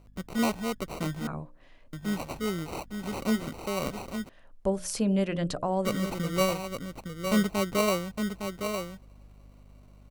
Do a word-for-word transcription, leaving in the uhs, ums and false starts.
I cannot help it somehow. These two, this infant force, both seem knitted into all that makes me live. And if I go, and if I go,